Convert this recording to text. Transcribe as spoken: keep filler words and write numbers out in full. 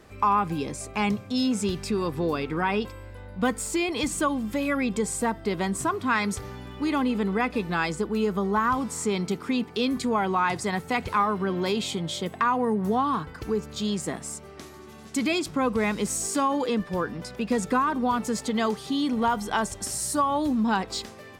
obvious and easy to avoid, right? But sin is so very deceptive, and sometimes we don't even recognize that we have allowed sin to creep into our lives and affect our relationship, our walk with Jesus. Today's program is so important because God wants us to know He loves us so much